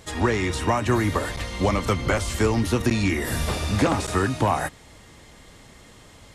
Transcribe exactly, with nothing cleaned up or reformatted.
Raves Roger Ebert, one of the best films of the year, Gosford Park.